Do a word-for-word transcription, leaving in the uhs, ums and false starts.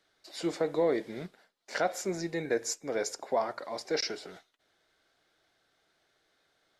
zu vergeuden, kratzen Sie den letzten Rest Quark aus der Schüssel.